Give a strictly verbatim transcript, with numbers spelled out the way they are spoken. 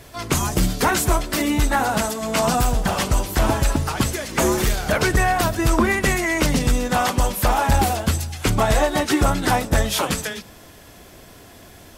Can't stop me now. I'm on fire. Every day I've been winning. I'm on fire. My energy on high tension.